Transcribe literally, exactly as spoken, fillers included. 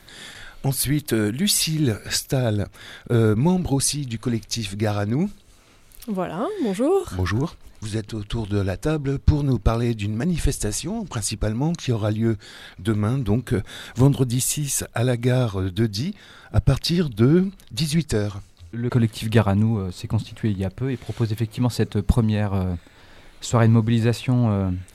Ensuite, euh, Lucille Stahl, euh, membre aussi du collectif Gare à nous. Voilà, bonjour. Bonjour. Vous êtes autour de la table pour nous parler d'une manifestation, principalement, qui aura lieu demain, donc euh, vendredi six à la gare de Die, à partir de dix-huit heures. Le collectif Gare à nous euh, s'est constitué il y a peu et propose effectivement cette première euh, soirée de mobilisation euh,